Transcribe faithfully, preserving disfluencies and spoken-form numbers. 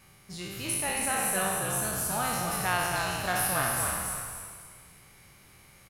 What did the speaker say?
de fiscalização e sanções nos casos de infrações.